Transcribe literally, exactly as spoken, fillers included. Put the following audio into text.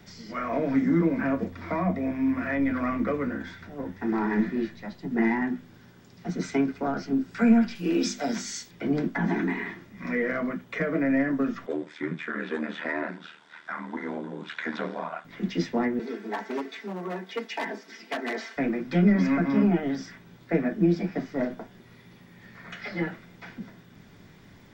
Well, you don't have a problem hanging around governors. Oh, come on. He's just a man. Has the same flaws and frailties as any other man. Yeah, but Kevin and Amber's whole future is in his hands. And we owe those kids a lot. Which is why we did nothing to uh, chit-chat. Governor's favorite dinners, mm-hmm. cooking, and his favorite music is the... Uh,